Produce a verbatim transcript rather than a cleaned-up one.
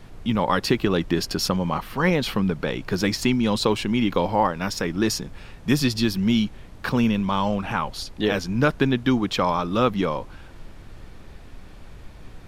you know, articulate this to some of my friends from the Bay, because they see me on social media go hard, and I say, listen, this is just me cleaning my own house. Yeah. It has nothing to do with y'all. I love y'all.